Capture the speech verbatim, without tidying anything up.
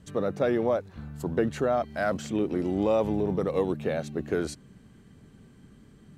But I tell you what, for big trout, absolutely love a little bit of overcast because